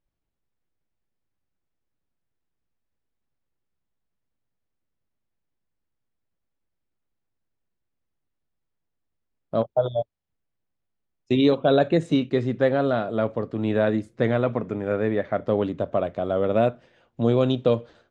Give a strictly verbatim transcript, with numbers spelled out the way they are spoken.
Ojalá. Sí, ojalá que sí, que sí tengan la, la oportunidad y tengan la oportunidad de viajar tu abuelita para acá, la verdad, muy bonito.